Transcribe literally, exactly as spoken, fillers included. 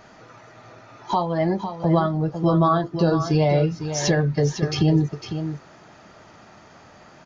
Holland, Holland along with Lamont Dozier, served as the team.